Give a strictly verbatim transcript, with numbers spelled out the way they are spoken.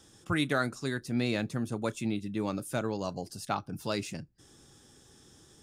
pretty darn clear to me in terms of what you need to do on the federal level to stop inflation.